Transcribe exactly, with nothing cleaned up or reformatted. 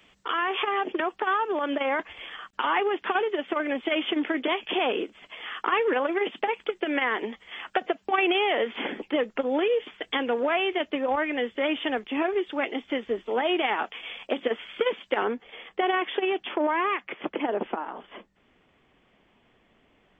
I have no problem there. I was part of this organization for decades. I really respected the men. But the point is, the beliefs and the way that the Organization of Jehovah's Witnesses is laid out, it's a system that actually attracts pedophiles.